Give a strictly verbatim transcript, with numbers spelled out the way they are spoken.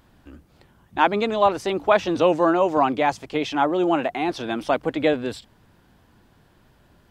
Now, I've been getting a lot of the same questions over and over on gasification. I really wanted to answer them, so I put together this